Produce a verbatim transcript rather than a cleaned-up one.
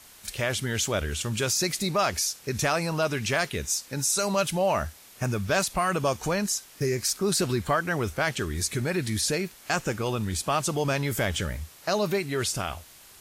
Cashmere sweaters from just sixty bucks, Italian leather jackets, and so much more. And the best part about Quince, they exclusively partner with factories committed to safe, ethical, and responsible manufacturing. Elevate your style